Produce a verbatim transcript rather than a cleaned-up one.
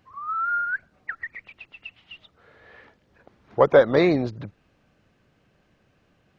What that means,